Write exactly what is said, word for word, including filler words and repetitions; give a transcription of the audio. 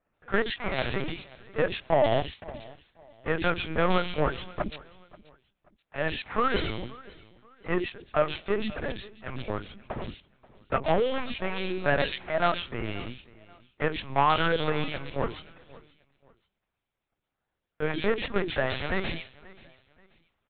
Christianity is false, is of no importance. As true, is of infinite importance. The only thing that it cannot be is moderately important. So essentially saying to me,